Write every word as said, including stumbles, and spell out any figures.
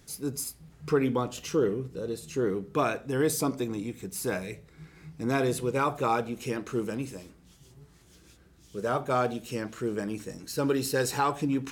It's pretty much true. That is true. But there is something that you could say, and that is, without God, you can't prove anything. Without God, you can't prove anything. Somebody says, how can you